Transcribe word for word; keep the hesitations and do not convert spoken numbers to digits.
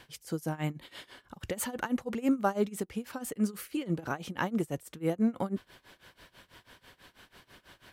zu sein. Auch deshalb ein Problem, weil diese P F A S in so vielen Bereichen eingesetzt werden und